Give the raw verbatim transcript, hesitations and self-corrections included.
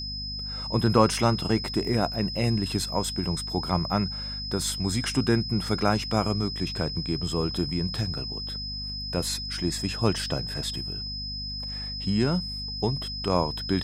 Und in Deutschland regte er ein ähnliches Ausbildungsprogramm an, das Musikstudenten vergleichbare Möglichkeiten geben sollte wie in Tanglewood, das Schleswig-Holstein-Festival. Hier und dort bildete